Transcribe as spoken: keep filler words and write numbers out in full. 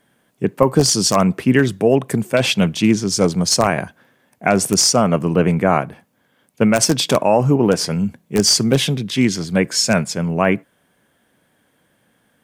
It focuses on Peter's bold confession of Jesus as Messiah, as the Son of the living God. The message to all who will listen is submission to Jesus makes sense in light